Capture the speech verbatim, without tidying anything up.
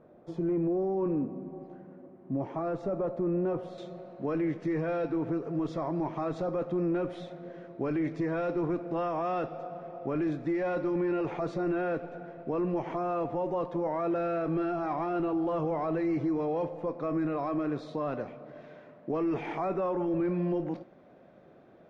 المسلمون محاسبة النفس والاجتهاد في محاسبة النفس والاجتهاد في الطاعات والازدياد من الحسنات والمحافظة على ما أعان الله عليه ووفق من العمل الصالح والحذر من مبطلات